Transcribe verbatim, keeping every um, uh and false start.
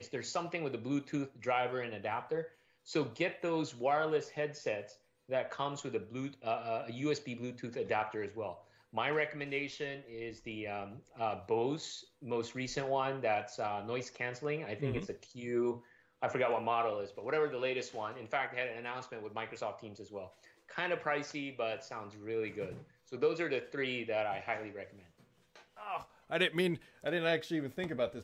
There's something with a Bluetooth driver and adapter. So get those wireless headsets that comes with a, blue, uh, a U S B Bluetooth adapter as well. My recommendation is the um, uh, Bose most recent one that's uh, noise canceling. I think mm-hmm. it's a Q, I forgot what model it is, but whatever the latest one. In fact, they had an announcement with Microsoft Teams as well. Kind of pricey, but sounds really good. So those are the three that I highly recommend. Oh, I didn't mean, I didn't actually even think about this.